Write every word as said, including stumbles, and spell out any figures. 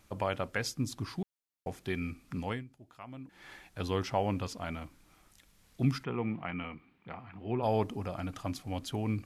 Mitarbeiter bestens geschult auf den neuen Programmen. Er soll schauen, dass eine Umstellung, eine, ja, ein Rollout oder eine Transformation